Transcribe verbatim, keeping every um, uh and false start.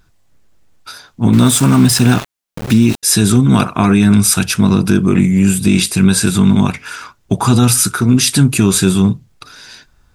Ondan sonra mesela bir sezon var. Arya'nın saçmaladığı böyle yüz değiştirme sezonu var. O kadar sıkılmıştım ki o sezon.